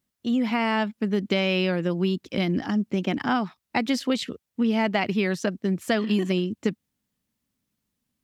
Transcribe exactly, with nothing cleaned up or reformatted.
you have for the day or the week. And I'm thinking, oh, I just wish we had that here, something so easy to